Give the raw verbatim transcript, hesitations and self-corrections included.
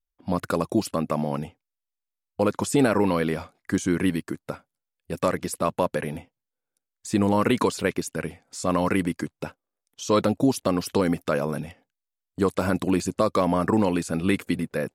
matkalla kustantamooni. Oletko sinä runoilija, kysyy rivikyttä ja tarkistaa paperini. Sinulla on rikosrekisteri, sanoo rivikyttä. Soitan kustannustoimittajalleni, jotta hän tulisi takaamaan runollisen likviditeetin.